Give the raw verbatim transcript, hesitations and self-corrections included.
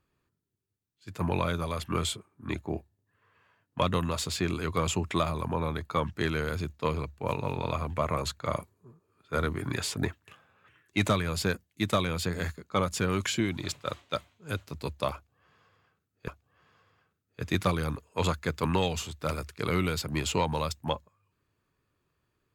Sitä me ollaan Etelässä myös niin kuin Madonnassa sille, joka on suht lähellä Monani Campiglio ja sitten toisella puolella lähempää Ranskaa Serviniassa, niin Italia on se, Italia on se ehkä Kanatse on yksi syy niistä, että, että, tota, että Italian osakkeet on noussut tällä hetkellä yleensä, mihin suomalaiset ma-